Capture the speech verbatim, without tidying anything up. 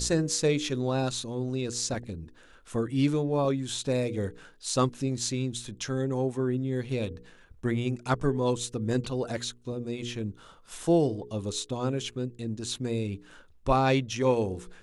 sensation lasts only a second, for even while you stagger, something seems to turn over in your head, bringing uppermost the mental exclamation, full of astonishment and dismay, "By Jove,